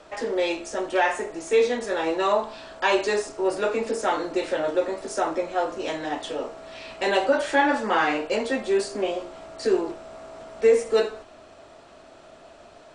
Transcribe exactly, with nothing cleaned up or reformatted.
To make some drastic decisions, and I know I just was looking for something different. I was looking for something healthy and natural. And a good friend of mine introduced me to this good